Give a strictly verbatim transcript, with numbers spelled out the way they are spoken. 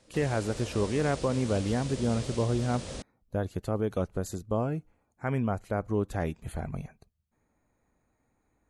که حضرت شوقی ربانی ولی امر دیانت بهایی هم در کتاب God Passes By همین مطلب رو تایید می‌فرمایند.